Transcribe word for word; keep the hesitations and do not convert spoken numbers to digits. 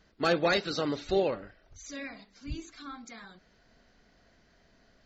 My wife is on the floor. Sir, please calm down.